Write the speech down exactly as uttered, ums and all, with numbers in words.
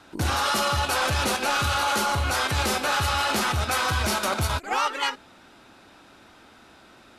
Program